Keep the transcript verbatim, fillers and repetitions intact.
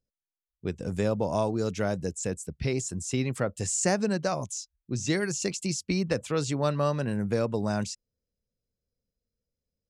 with available all-wheel drive that sets the pace and seating for up to seven adults, with zero to sixty speed that throws you one moment and available lounge.